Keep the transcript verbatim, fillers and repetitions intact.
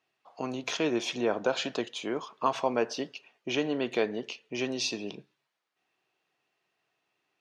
On y crée des filières d'architecture, informatique, génie mécanique, génie civil.